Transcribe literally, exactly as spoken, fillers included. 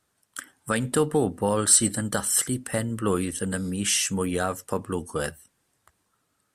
Faint o bobl sydd yn dathlu pen-blwydd yn y mis mwyaf poblogaidd?